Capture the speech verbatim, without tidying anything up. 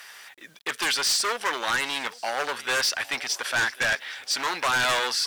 if there's a silver lining of all of this, I think it's the fact that Simone Biles